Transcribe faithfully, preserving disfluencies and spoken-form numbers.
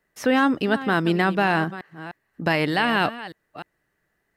מסוים, אם את מאמינה באלה,